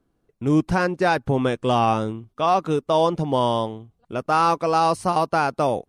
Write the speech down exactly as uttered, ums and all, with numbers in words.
นูท่านจะผมไม่กลางก็คือต้นทมองและตาวกะลาวซาวตาโต